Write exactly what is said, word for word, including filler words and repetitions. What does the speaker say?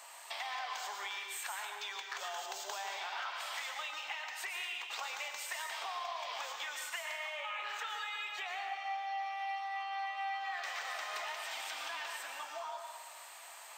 Every time you go away, I'm feeling empty, plain and simple. Will you stay till the end? The desk is a mess and the walls